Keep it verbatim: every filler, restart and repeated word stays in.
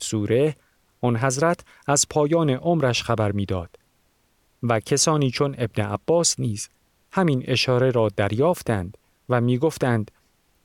سوره اون حضرت از پایان عمرش خبر می‌داد و کسانی چون ابن عباس نیز همین اشاره را دریافتند و می‌گفتند